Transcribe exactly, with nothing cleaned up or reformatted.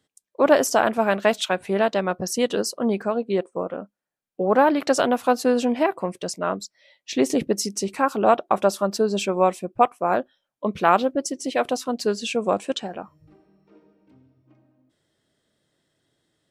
Oder ist da einfach ein Rechtschreibfehler, der mal passiert ist und nie korrigiert wurde? Oder liegt es an der französischen Herkunft des Namens? Schließlich bezieht sich Cachelotte auf das französische Wort für Pottwal und Plage bezieht sich auf das französische Wort für Teller.